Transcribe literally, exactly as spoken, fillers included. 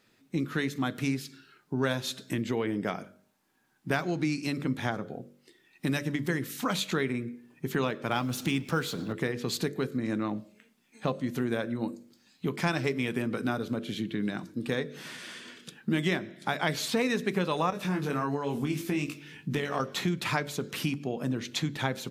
increase my peace, rest, and joy in God. That will be incompatible. And that can be very frustrating if you're like, but I'm a speed person, okay? So stick with me and I'll help you through that. You won't, you'll kind of hate me at the end, but not as much as you do now, okay? And again, I, I say this because a lot of times in our world, we think there are two types of people and there's two types of